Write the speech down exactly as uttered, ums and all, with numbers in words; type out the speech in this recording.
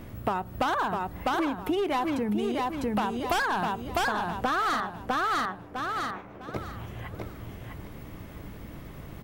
Papa, Papa, repeat after repeat me. After Papa, me. Papa, Papa, Papa, Papa, Papa.